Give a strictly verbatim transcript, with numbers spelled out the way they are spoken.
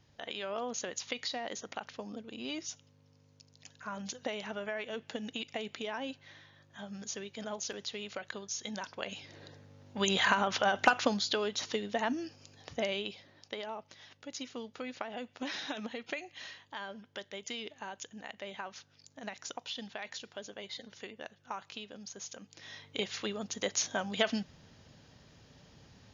U R L, so it's Figshare is the platform that we use, and they have a very open A P I, um, so we can also retrieve records in that way. We have uh, platform storage through them. They they are pretty foolproof, I hope. I'm hoping, um, but they do add they have an X option for extra preservation through the Archivum system if we wanted it. Um, we haven't